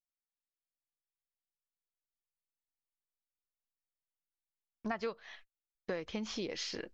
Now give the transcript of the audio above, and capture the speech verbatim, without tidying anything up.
那就对天气也是。